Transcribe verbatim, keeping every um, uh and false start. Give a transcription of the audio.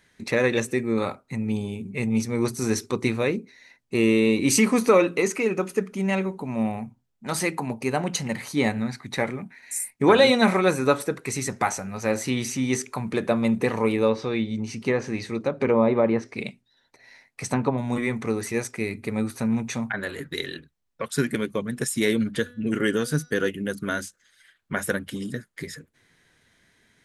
escuchar, ahí las tengo en mi, en mis me gustos de Spotify. Eh, y sí, justo, es que el dubstep tiene algo como, no sé, como que da mucha energía, ¿no? Escucharlo. Igual hay Sí. unas rolas de dubstep que sí se pasan, o sea, sí, sí es completamente ruidoso y ni siquiera se disfruta, pero hay varias que, que están como muy bien producidas que, que me gustan mucho. Ándale, del Oxxo que me comentas, sí hay muchas muy ruidosas, pero hay unas más, más tranquilas que se-